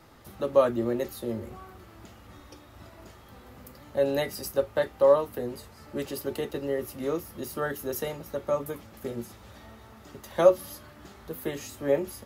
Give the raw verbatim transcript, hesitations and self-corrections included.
the body when it's swimming. And next is the pectoral fins, which is located near its gills. This works the same as the pelvic fins. It helps the fish swims